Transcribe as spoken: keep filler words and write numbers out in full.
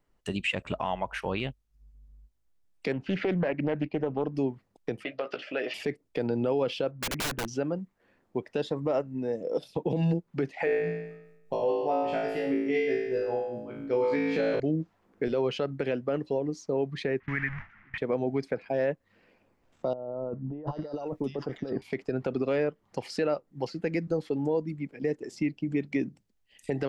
دي بشكل اعمق شويه. كان في فيلم اجنبي كده برضو، كان في الباترفلاي افكت، كان ان هو شاب رجع بالزمن واكتشف بقى ان امه بتحب، هو مش عارف يعمل ايه، هو ما اتجوزش ابوه اللي هو شاب غلبان خالص، هو مش هيتولد، مش هيبقى موجود في الحياه. فدي حاجه لها علاقه بالباترفلاي افكت، ان انت بتغير تفصيله بسيطه جدا في الماضي بيبقى ليها تاثير كبير جدا. انت